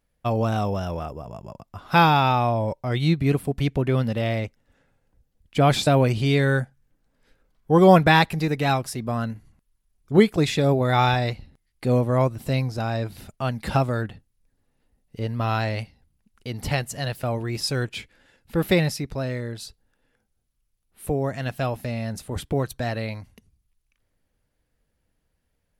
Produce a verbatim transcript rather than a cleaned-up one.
Oh, well, well, well, well, well, well. How are you beautiful people doing today? Josh Selway here. We're going back into the Galaxy Bun, the weekly show where I go over all the things I've uncovered in my intense N F L research for fantasy players, for N F L fans, for sports betting.